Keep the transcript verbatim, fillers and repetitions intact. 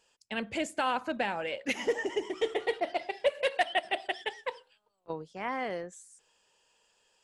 and I'm pissed off about it. Oh, yes.